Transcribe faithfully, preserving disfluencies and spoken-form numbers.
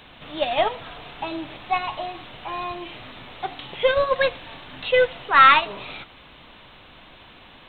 you, and there is um, a pool with two slides.